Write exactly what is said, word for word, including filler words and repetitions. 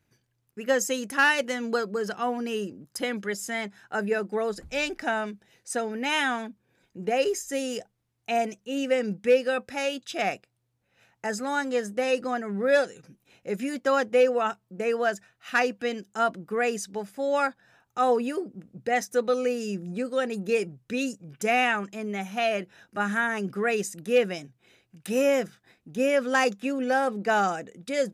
Because, see, tithing was only ten percent of your gross income. So now they see an even bigger paycheck. As long as they going to really, if you thought they were, they was hyping up grace before, oh, you best to believe you're going to get beat down in the head behind grace giving. Give, give like you love God. Just